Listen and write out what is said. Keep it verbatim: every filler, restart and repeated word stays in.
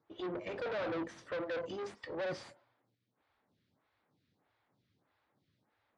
in economics from the East-West